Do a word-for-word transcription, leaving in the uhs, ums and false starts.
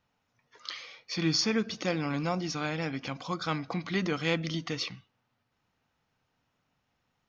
C'est le seul hôpital dans le nord d'Israël avec un programme complet de réhabilitation.